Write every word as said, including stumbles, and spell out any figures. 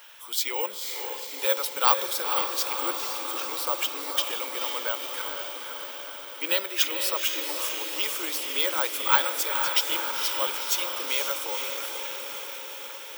Diskussion, in der das Beratungsergebnis gewürdigt und zur Schlussabstimmung Stellung genommen werden kann. Wir nehmen die Schlussabstimmung vor. Hierfür ist die Mehrheit von einundsechzig Stimmen, das qualifizierte Mehr erforderlich.